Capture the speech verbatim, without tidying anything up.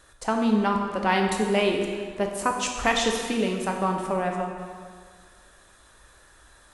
Tell me not that I am too late, that such precious feelings are gone forever.